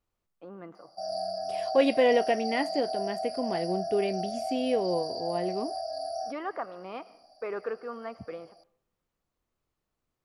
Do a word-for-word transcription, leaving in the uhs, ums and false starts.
inmenso. Oye, ¿pero lo caminaste o tomaste como algún tour en bici o o algo? Yo lo caminé, pero creo que una experiencia